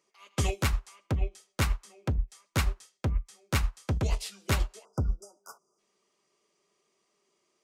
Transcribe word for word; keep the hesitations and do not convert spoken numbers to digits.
What you want?